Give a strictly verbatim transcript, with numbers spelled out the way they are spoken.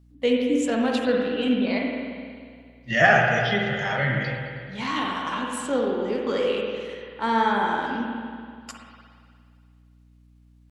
Thank you so much for being here. Yeah, thank you for having me. Yeah, absolutely. Um,